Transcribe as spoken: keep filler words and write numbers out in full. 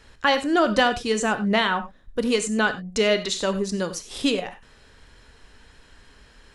I have no doubt he is out now, but he has not dared to show his nose here.